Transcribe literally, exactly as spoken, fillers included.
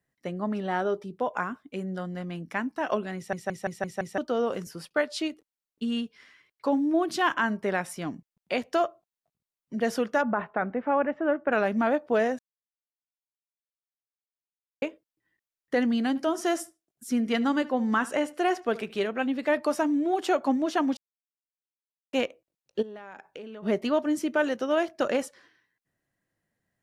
Tengo mi lado tipo A, en donde me encanta organizar todo en su spreadsheet y con mucha antelación. Esto resulta bastante favorecedor, pero a la misma vez puede... Termino entonces sintiéndome con más estrés porque quiero planificar cosas mucho, con mucha, mucha... Que la, el objetivo principal de todo esto es